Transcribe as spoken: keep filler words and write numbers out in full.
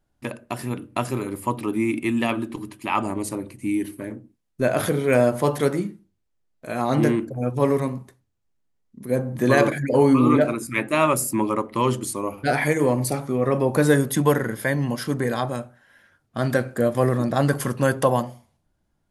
اخر اخر الفتره دي ايه اللعبه اللي انت كنت بتلعبها مثلا كتير، فاهم؟ لا، اخر آه، فتره دي آه، عندك امم فالورانت. بجد لعبه حلوه قوي فالورانت انا ولا؟ سمعتها بس ما جربتهاش بصراحه. لا حلوه، انصحك تجربها، وكذا يوتيوبر فاهم مشهور بيلعبها. عندك فالورانت، عندك فورتنايت طبعا.